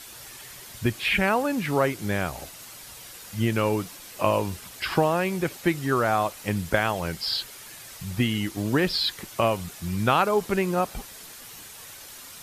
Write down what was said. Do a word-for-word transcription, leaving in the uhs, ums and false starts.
The challenge right now, you know, of trying to figure out and balance the risk of not opening up